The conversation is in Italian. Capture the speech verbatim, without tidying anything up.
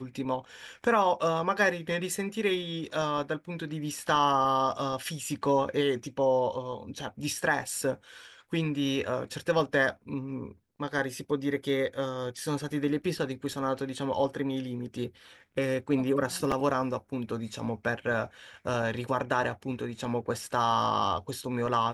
ultimo, però uh, magari ne risentirei uh, dal punto di vista uh, fisico e tipo uh, cioè, di stress. Quindi uh, certe volte mh, magari si può dire che uh, ci sono stati degli episodi in cui sono andato diciamo oltre i miei limiti e quindi ora sto Ok. lavorando appunto diciamo per uh, riguardare appunto diciamo questa, questo mio lato.